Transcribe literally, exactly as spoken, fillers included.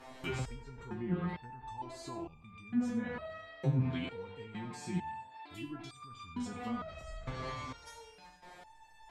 The season premiere of Better Call Saul begins now, only on A M C. Viewer discretion is advised.